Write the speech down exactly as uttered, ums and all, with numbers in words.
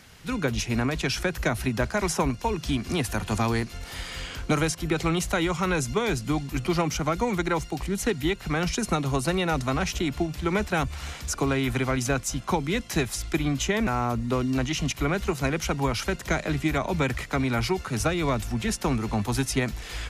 Druga dzisiaj na mecie Szwedka Frida Karlsson, Polki nie startowały. Norweski biatlonista Johannes Bö z du- dużą przewagą wygrał w Pokljuce bieg mężczyzn na dochodzenie na dwanaście i pół kilometra. Z kolei w rywalizacji kobiet w sprincie na, do, na dziesięć kilometrów najlepsza była Szwedka Elvira Oberg. Kamila Żuk zajęła dwudziestą drugą pozycję.